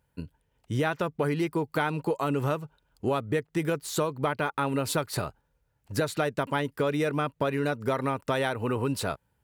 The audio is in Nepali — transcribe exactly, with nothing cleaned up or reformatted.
या त पहिलेको कामको अनुभव वा व्यक्तिगत सौकबाट आउन सक्छ जसलाई तपाईँ करियरमा परिणत गर्न तयार हुनुहुन्छ।